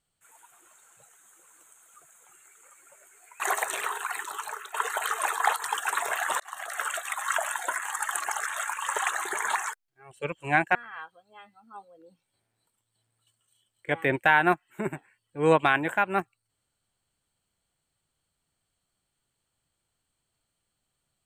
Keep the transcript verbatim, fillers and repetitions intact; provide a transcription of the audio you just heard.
สรุปผลงานครับผลงานของเราวันนี้เกือบเต็มตาเนาะ ดูประมาณอยู่ครับเนาะ